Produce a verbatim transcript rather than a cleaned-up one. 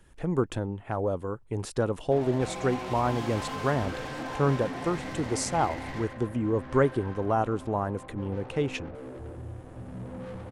Pemberton, however, instead of holding a straight line against Grant, turned at first to the south with the view of breaking the latter's line of communication.